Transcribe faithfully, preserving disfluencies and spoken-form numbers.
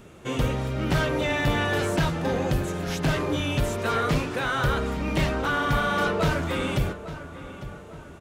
Но не забудь, что нить тонка, не оборви.